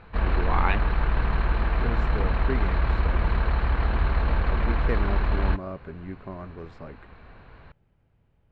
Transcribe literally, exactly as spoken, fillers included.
Why? Just the pregame stuff. Like we came out to warm up, and UConn was like